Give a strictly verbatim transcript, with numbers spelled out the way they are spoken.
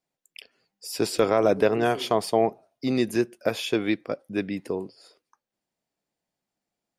Ce sera la dernière chanson inédite achevée des Beatles.